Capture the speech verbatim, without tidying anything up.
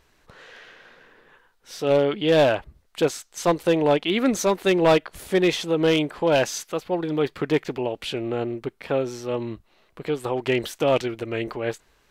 So yeah, just something like, even something like finish the main quest, that's probably the most predictable option, and because um because the whole game started with the main quest,